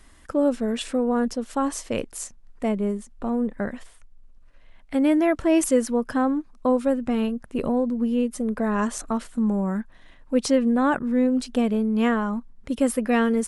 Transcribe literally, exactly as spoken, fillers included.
clovers for want of phosphates, that is, bone earth. And in their places will come over the bank the old weeds and grass off the moor, which have not room to get in now, because the ground is